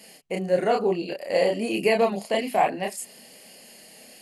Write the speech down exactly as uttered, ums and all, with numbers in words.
إن الرجل آه، ليه إجابة مختلفة عن نفس